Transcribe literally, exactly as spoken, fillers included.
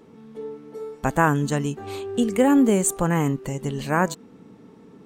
Patanjali, il grande esponente del Raja